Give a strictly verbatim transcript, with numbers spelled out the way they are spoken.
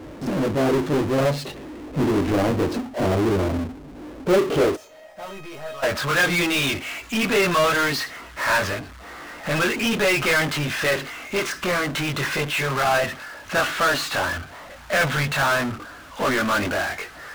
and the body progressed into a job that's all your own. Great place. L E D headlights, whatever you need, eBay Motors has it. And with eBay Guaranteed Fit, it's guaranteed to fit your ride the first time, every time, or your money back.